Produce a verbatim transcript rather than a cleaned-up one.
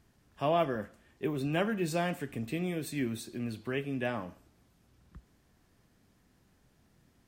However, it was never designed for continuous use and is breaking down.